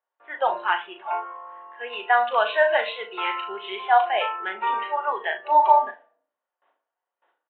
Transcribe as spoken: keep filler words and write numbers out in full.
自动化系统可以当作身份识别、储值、消费、门禁出入等多功能。